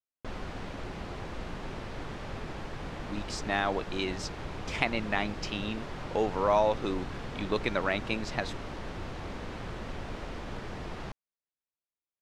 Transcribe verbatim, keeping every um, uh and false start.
Weeks now is ten and nineteen overall, who you look in the rankings has